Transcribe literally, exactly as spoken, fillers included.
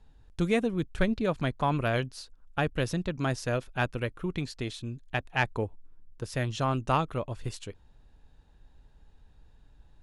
Together with twenty of my comrades, I presented myself at the recruiting station at A C O, the Saint Jean d'Acre of history.